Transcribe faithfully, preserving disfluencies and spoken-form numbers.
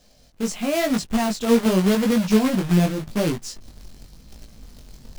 His hands passed over a riveted joint of metal plates.